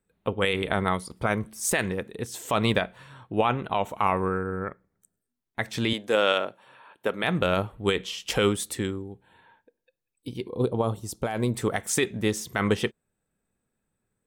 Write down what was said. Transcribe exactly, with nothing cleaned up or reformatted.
away and I was planning to send it. It's funny that one of our, actually the the member which chose to, he, well, he's planning to exit this membership